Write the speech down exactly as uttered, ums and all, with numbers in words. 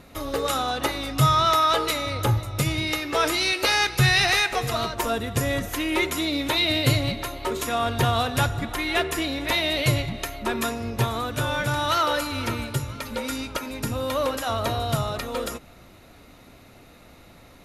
परदेसी जीवें खुशाला लख पियती में मैं मंगा रड़ाई ठीक नहीं ढोला